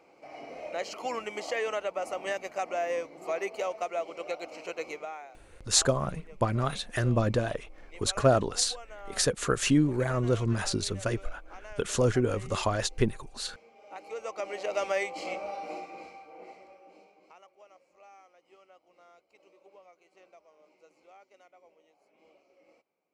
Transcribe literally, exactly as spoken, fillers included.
Nashukuru nimeshaiona tabasamu yake kabla ya kufariki au kabla ya kutokea kitu chochote kibaya. The sky, by night and by day, was cloudless, except for a few round little masses of vapor that floated over the highest pinnacles.